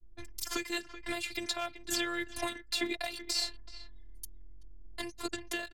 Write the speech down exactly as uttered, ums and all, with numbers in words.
Click the metric and target zero point two eight. And put the